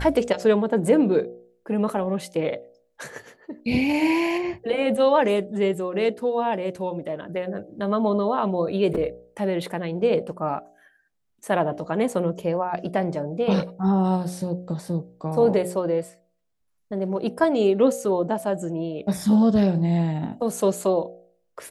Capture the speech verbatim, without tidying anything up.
帰ってきたらそれをまた全部車から下ろしてえー、冷蔵は 冷, 冷蔵冷凍は冷凍みたいなで生物はもう家で食べるしかないんでとかサラダとかねその系は傷んじゃうんでああそっかそっかそうですそうですなんでもういかにロスを出さずにそうだよねそうそうそう